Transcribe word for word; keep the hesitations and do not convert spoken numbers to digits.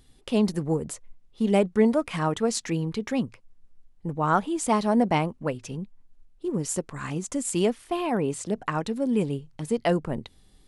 came to the woods, he led Brindle Cow to a stream to drink. And while he sat on the bank waiting, he was surprised to see a fairy slip out of a lily as it opened.